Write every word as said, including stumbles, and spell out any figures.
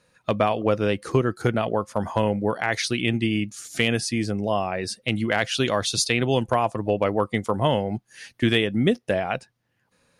about whether they could or could not work from home were actually indeed fantasies and lies, and you actually are sustainable and profitable by working from home? Do they admit that?